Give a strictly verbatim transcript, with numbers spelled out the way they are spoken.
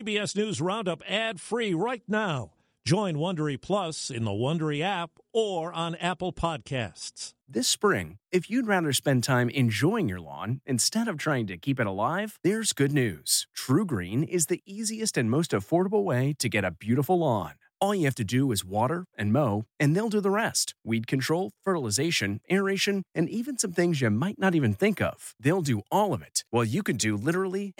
C B S News Roundup ad-free right now. Join Wondery Plus in the Wondery app or on Apple Podcasts. This spring, if you'd rather spend time enjoying your lawn instead of trying to keep it alive, there's good news. TruGreen is the easiest and most affordable way to get a beautiful lawn. All you have to do is water and mow, and they'll do the rest. Weed control, fertilization, aeration, and even some things you might not even think of. They'll do all of it, while you can do literally